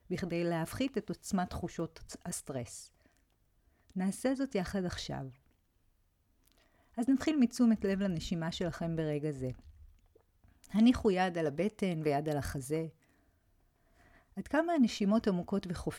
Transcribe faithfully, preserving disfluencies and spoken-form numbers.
בכדי להפחית את עוצמת תחושות הסטרס. נעשה זאת יחד עכשיו. אז נתחיל מתשומת לב לנשימה שלכם ברגע זה. הניחו יד על הבטן ויד על החזה. עד כמה הנשימות עמוקות וחופשיות.